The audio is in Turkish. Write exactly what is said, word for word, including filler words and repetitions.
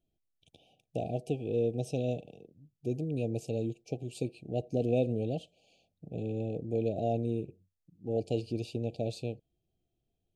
Ya artık e, mesela dedim ya, mesela yük- çok yüksek wattlar vermiyorlar. E, böyle ani voltaj girişine karşı